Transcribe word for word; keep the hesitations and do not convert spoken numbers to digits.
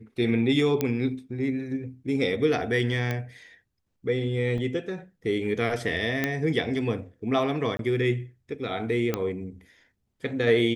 thì mình đi vô mình liên, liên hệ với lại bên à, bên à, di tích á, thì người ta sẽ hướng dẫn cho mình. Cũng lâu lắm rồi anh chưa đi, tức là anh đi hồi cách đây